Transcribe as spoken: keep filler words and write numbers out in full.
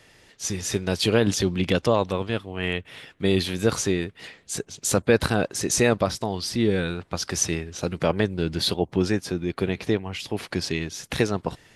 C'est, c'est naturel, c'est obligatoire de dormir, mais, mais je veux dire, c'est, c'est- ça peut être un, c'est, c'est un passe-temps aussi, euh, parce que c'est, ça nous permet de, de se reposer, de se déconnecter. Moi, je trouve que c'est, c'est très important.